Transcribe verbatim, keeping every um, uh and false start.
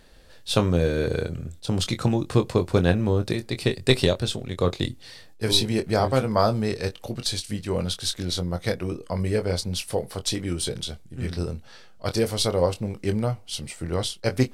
som, øh, som måske kommer ud på, på, på en anden måde. Det, det, kan, det kan jeg personligt godt lide. Jeg vil sige, vi, vi arbejder meget med, at gruppetestvideoerne skal skille sig markant ud, og mere være sådan en form for tv-udsendelse i virkeligheden. Mm. Og derfor så er der også nogle emner, som selvfølgelig også er vigtige